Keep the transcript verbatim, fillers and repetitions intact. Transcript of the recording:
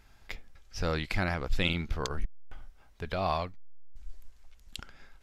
So you kind of have a theme for the dog.